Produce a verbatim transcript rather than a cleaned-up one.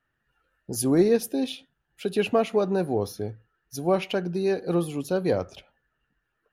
Zły jesteś? Przecież masz ładne włosy, zwłaszcza gdy je rozrzuca wiatr.